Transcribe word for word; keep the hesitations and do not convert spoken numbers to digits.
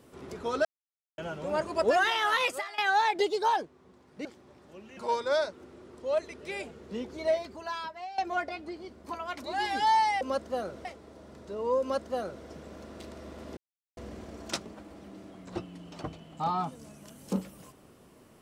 खोल तुम्हारे को पता ओए ओए साले ओए डिक्की खोल खोल खोल डिक्की डिक्की नहीं खुला अबे मोटे डिक्की खोलवा डिक्की मत कर तो मत कर हाँ